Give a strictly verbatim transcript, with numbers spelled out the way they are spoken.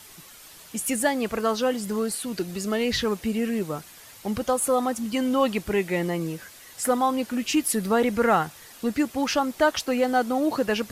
Истязания продолжались двое суток, без малейшего перерыва. Он пытался ломать мне ноги, прыгая на них. Сломал мне ключицу и два ребра. Лупил по ушам так, что я на одно ухо даже